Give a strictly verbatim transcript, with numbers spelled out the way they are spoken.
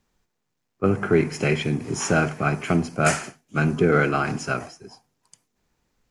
Bull Creek station is served by Transperth Mandurah line services.